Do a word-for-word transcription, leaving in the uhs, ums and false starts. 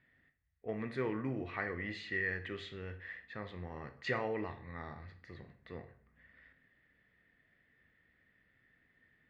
我们只有鹿，还有一些就是像什么郊狼啊这种这种。